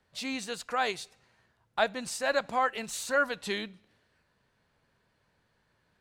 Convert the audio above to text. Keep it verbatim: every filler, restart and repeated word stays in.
Jesus Christ. I've been set apart in servitude